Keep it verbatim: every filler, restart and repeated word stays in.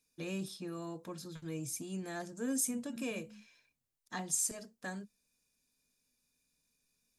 colegio, por sus medicinas. Entonces siento que al ser tan